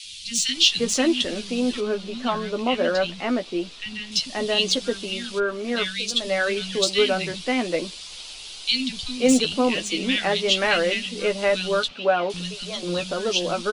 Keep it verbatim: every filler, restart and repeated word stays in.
Dissension seemed to have become the mother of amity, and antipathies were mere preliminaries to a good understanding. In diplomacy, as in marriage, it had worked well to begin with a little aversion.